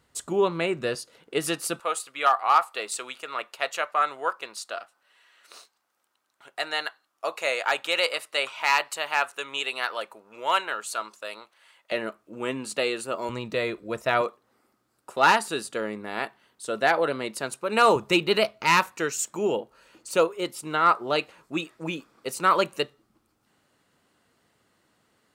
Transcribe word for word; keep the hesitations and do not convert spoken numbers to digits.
school made this is it's supposed to be our off day so we can, like, catch up on work and stuff. And then, okay, I get it if they had to have the meeting at, like, one or something, and Wednesday is the only day without classes during that, so that would have made sense. But no, they did it after school. So it's not like we, we, it's not like the